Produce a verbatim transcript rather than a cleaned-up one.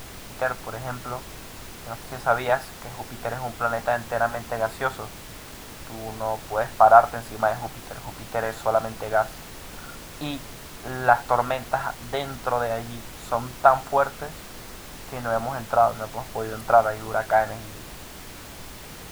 Júpiter, por ejemplo, no sé si sabías que Júpiter es un planeta enteramente gaseoso. Tú no puedes pararte encima de Júpiter, Júpiter es solamente gas. Y las tormentas dentro de allí son tan fuertes que no hemos entrado, no hemos podido entrar. Hay huracanes